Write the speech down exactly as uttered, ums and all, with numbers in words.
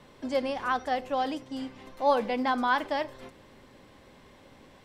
जने आकर ट्रॉली की ओर डंडा मारकर